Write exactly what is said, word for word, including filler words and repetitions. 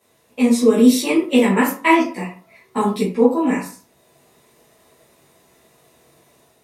En su origen era más alta, aunque poco más.